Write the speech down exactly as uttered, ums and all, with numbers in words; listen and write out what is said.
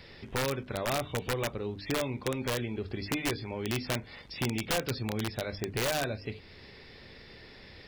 Por trabajo, por la producción, contra el industricidio, se movilizan sindicatos, se moviliza la C T A, la C G